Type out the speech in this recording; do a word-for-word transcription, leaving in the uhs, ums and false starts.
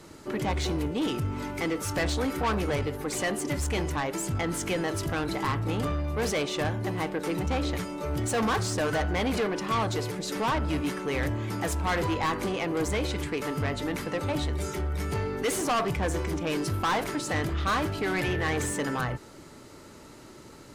protection you need, and it's specially formulated for sensitive skin types and skin that's prone to acne, rosacea, and hyperpigmentation. So much so that many dermatologists prescribe U V Clear as part of the acne and rosacea treatment regimen for their patients. This is all because it contains five percent high-purity niacinamide.